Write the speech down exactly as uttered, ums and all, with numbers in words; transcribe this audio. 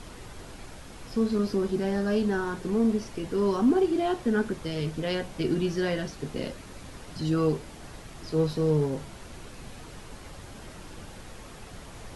そうそうそう、平屋がいいなと思うんですけど、あんまり平屋ってなくて、平屋って売りづらいらしくて、事情、そうそう。